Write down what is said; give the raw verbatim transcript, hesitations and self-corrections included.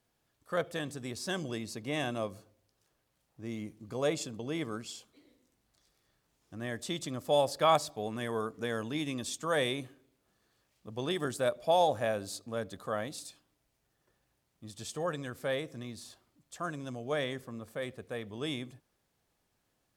crept into the assemblies again of the Galatian believers, and they are teaching a false gospel, and they were they are leading astray the believers that Paul has led to Christ. He's distorting their faith, and he's turning them away from the faith that they believed.